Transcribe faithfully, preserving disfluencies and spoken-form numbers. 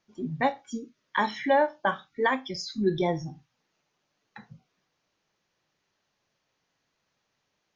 été bâtie à fleuve par plaque sous le gazon.